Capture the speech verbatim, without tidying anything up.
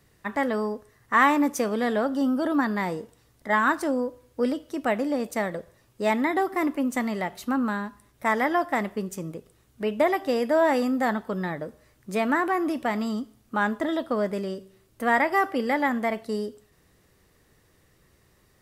మాటలు ఆయన చెవులలో గింగురుమన్నాయి. రాజు ఉలిక్కిపడి లేచాడు. ఎన్నడూ కనిపించని లక్ష్మమ్మ కలలో కనిపించింది. బిడ్డలకేదో అయిందనుకున్నాడు. జమాబందీ పని మంత్రులకు వదిలి త్వరగా పిల్లలందరికీ